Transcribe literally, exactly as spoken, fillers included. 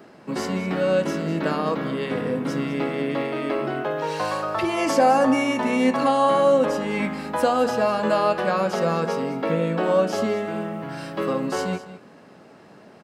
心儿直到边境，披上你的头巾，走向那条小径，给我写封信。